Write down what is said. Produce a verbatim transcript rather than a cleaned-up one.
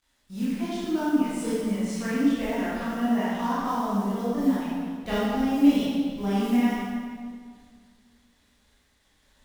You catch pneumonia sleeping in a strange bed or coming into that hot hall in the middle of the night. Don't blame me. Blame Matt.